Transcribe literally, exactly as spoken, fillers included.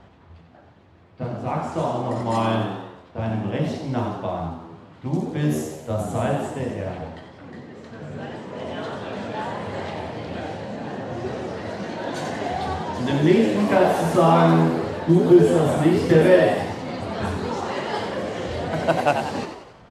dann sagst du auch nochmal deinem rechten Nachbarn, du bist das Salz der Erde. Und dem Linken kannst du sagen, du bist das Licht der Welt.